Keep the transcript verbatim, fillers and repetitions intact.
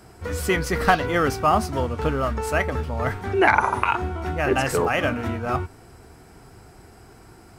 It seems kind of irresponsible to put it on the second floor. Nah. You got a nice cool light under you, though.